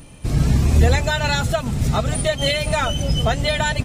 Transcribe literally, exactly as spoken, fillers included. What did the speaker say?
తెలంగాణ రాష్ట్రం అభివృద్ధి ధ్యేయంగా పనిచేయడానికి